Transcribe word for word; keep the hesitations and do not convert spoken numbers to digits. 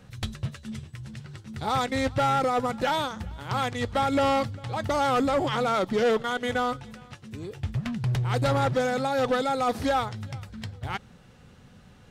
àní bá Ramadan àní bá lọ lágbára ọlọ́run alábí ohun amínà ajá máa bẹ̀rẹ̀ láyọ̀ pẹ̀lú àlàáfíà.